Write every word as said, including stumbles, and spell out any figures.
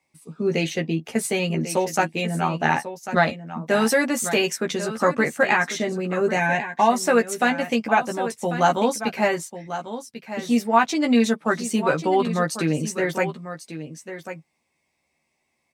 who they should be kissing and soul sucking and all that. Right. Those are the stakes, which is appropriate for action. We know that. Also, it's fun to think about the multiple levels because he's watching the news report to see what Voldemort's doing. So there's like,